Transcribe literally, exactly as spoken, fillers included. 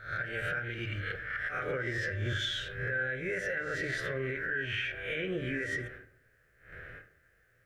kanyang family dito. According sa news, the U S Embassy strongly urged any U S